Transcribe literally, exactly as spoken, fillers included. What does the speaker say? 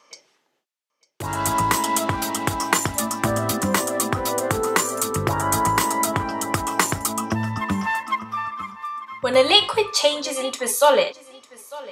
When a liquid changes into a solid,